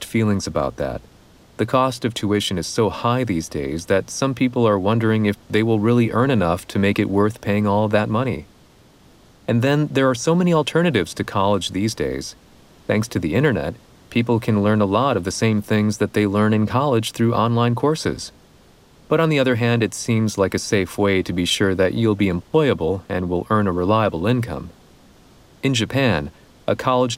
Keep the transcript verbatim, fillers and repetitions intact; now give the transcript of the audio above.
feelings about that. The cost of tuition is so high these days that some people are wondering if they will really earn enough to make it worth paying all that money. And then there are so many alternatives to college these days. Thanks to the internet, people can learn a lot of the same things that they learn in college through online courses. But on the other hand, it seems like a safe way to be sure that you'll be employable and will earn a reliable income. In Japan, a college